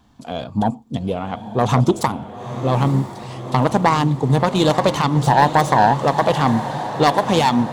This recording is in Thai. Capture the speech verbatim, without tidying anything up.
เอ่อม็อบอย่างเดียวนะครับเราทำทุกฝั่งเราทำฝั่งรัฐบาลกลุ่มไทยพรรคดีเราก็ไปทำสอปสเราก็ไปทำเราก็พยายาม